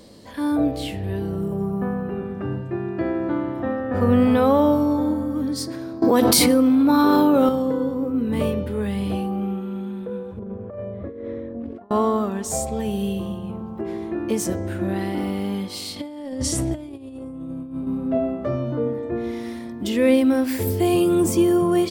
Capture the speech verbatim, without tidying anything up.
come true. Who knows what tomorrow may bring? For sleep is a precious thing. Dream of things you wish